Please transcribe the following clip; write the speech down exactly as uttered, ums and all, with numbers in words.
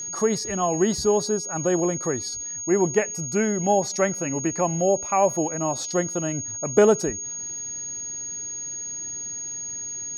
Increase in our resources and they will increase. We will get to do more strengthening. We'll become more powerful in our strengthening ability.